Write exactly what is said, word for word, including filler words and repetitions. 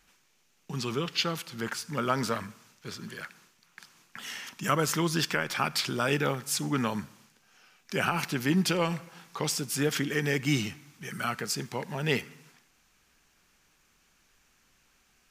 Unsere Wirtschaft wächst nur langsam, wissen wir. Die Arbeitslosigkeit hat leider zugenommen. Der harte Winter kostet sehr viel Energie. Wir merken es im Portemonnaie.